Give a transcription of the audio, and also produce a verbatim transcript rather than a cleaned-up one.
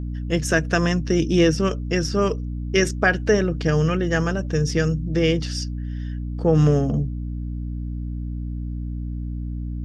Exactamente, y eso, eso es parte de lo que a uno le llama la atención de ellos, como